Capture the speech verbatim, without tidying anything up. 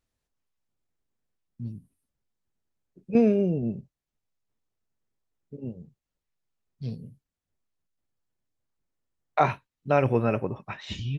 うん。うん。うん。うん。あ、なるほど、なるほど。あ、